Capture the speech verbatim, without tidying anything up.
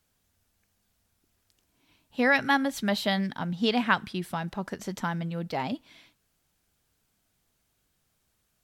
Here at Mama's Mission, I'm here to help you find pockets of time in your day